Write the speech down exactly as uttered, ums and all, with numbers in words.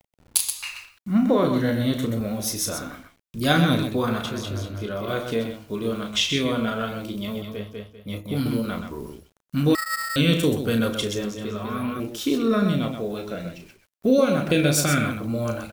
Mbwa wa jirani yetu ni mweusi sana. Jana alikuwa anacheza na mpira wake ulionakshiwa na rangi nyeupe, nyekundu na blue. Mbwa yetu hupenda kuchezea mpira wangu kila ninapoweka nje. Huwa napenda sana kumuona